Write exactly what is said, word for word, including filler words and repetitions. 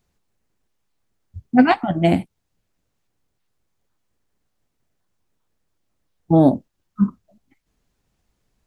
長いもんね。もう。